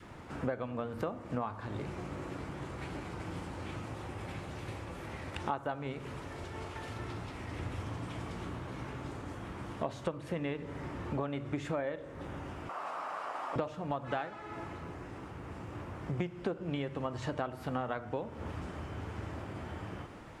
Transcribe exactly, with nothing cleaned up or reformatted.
বেগমগঞ্জ নোয়াখালী। আজ আমি অষ্টম শ্রেণীর গণিত বিষয়ের দশম অধ্যায় বৃত্ত নিয়ে তোমাদের সাথে আলোচনা রাখব।